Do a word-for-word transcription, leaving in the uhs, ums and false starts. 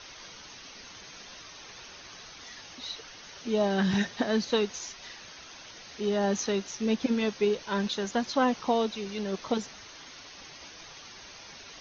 Yeah, and so it's yeah, so it's making me a bit anxious. That's why I called you, you know, because